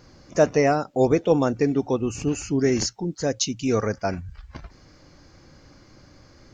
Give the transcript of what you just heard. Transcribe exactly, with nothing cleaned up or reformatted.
Kalitatea hobeto mantenduko duzu zure hizkuntza txiki horretan.